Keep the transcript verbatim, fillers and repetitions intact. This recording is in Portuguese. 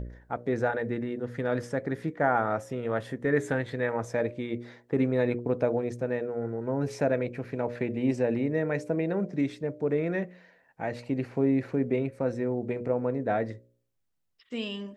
apesar, né, dele no final ele se sacrificar. Assim, eu acho interessante, né, uma série que termina ali com o protagonista, né, não, não não necessariamente um final feliz ali, né, mas também não triste, né, porém, né, acho que ele foi, foi bem fazer o bem para a humanidade. Sim.